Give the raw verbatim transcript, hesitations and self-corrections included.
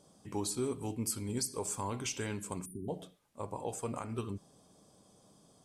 Die Busse wurden zunächst auf Fahrgestellen von Ford, aber auch von anderen